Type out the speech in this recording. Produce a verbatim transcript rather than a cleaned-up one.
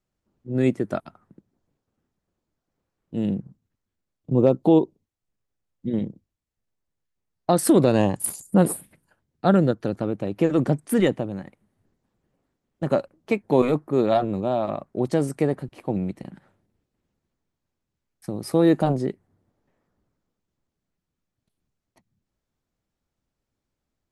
抜いてた。うん。もう学校、うん。あ、そうだね。なんか、あるんだったら食べたいけど、がっつりは食べない。なんか、結構よくあるのが、お茶漬けで書き込むみたいな。そう、そういう感じ。